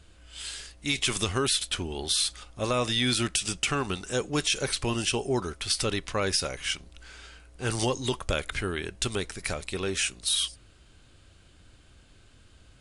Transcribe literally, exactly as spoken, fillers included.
Each of the Hurst tools allow the user to determine at which exponential order to study price action, and what look-back period to make the calculations.